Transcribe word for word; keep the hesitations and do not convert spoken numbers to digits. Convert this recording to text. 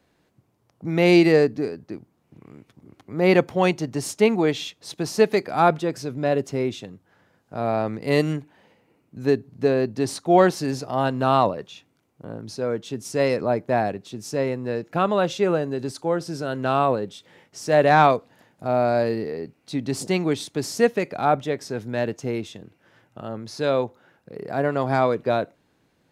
made a, made a point to distinguish specific objects of meditation um, in the, the discourses on knowledge. Um, so it should say it like that. It should say in the Kamalashila, in the discourses on knowledge, set out uh, to distinguish specific objects of meditation. Um, so I don't know how it got